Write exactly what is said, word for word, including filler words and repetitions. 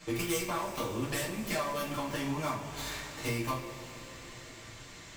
cái giấy báo tử đến cho bên công ty Nguyễn Ngọc thì con